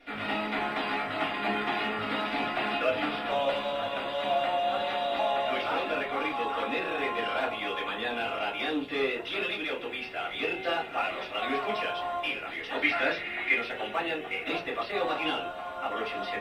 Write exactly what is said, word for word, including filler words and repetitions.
Tiene libre autopista abierta para los radioescuchas y radioescopistas que nos acompañan en este paseo matinal. Abróchense